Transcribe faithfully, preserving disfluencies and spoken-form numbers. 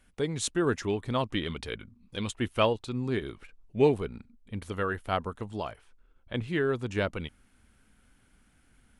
Things spiritual cannot be imitated. They must be felt and lived, woven into the very fabric of life. And here the Japanese